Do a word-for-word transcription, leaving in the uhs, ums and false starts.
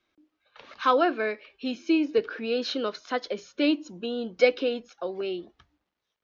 However, he sees the creation of such a state being decades away.